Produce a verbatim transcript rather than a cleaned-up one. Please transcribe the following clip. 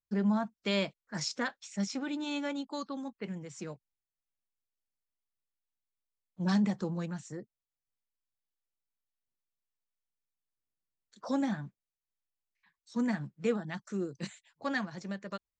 それもあって、明日、久しぶりに映画に行こうと思ってるんですよ。なんだと思います？コナン。コナンではなく、コナンは始まったばっか